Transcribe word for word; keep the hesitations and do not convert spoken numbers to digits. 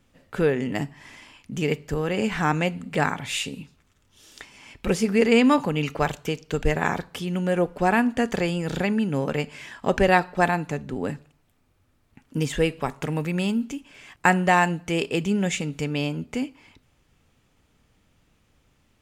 Köln, direttore Ahmed Garshi. Proseguiremo con il quartetto per archi numero quarantatré in re minore, opera quarantadue. Nei suoi quattro movimenti, andante ed innocentemente,